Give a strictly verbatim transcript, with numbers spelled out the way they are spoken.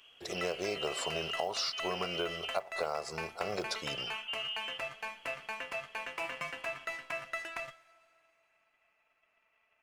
in der Regel von den ausströmenden Abgasen angetrieben.